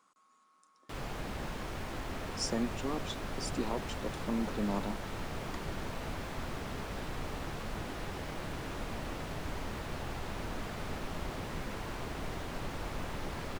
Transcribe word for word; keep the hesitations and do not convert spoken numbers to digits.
Saint George ist die Hauptstadt von Grenada.